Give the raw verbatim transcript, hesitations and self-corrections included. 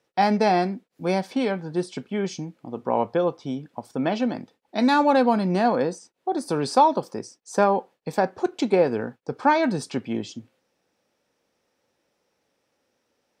And then we have here the distribution or the probability of the measurement. And now what I want to know is, what is the result of this? So if I put together the prior distribution